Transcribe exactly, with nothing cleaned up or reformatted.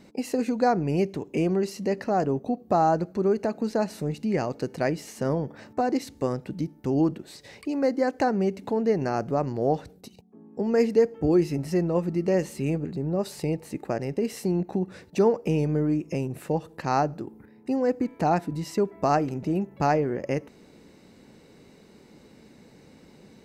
Em seu julgamento, Emery se declarou culpado por oito acusações de alta traição, para espanto de todos, e imediatamente condenado à morte. Um mês depois, em dezenove de dezembro de mil novecentos e quarenta e cinco, John Emery é enforcado. Em um epitáfio de seu pai em The Empire at